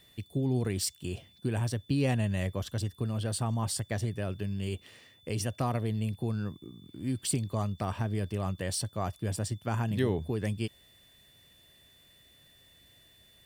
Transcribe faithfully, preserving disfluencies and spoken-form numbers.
kuluriski, kyllähän se pienenee, koska sitten kun on siellä samassa käsitelty, niin ei sitä tarvitse niin kuin yksin kantaa häviötilanteessakaan, että kyllä sitä sitten vähän niin kuin kuitenkin